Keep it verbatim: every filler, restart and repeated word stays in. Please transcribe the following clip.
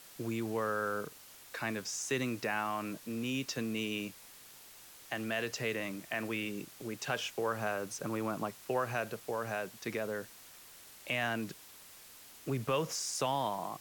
we were kind of sitting down knee to knee and meditating, and we we touched foreheads, and we went like forehead to forehead together, and we both saw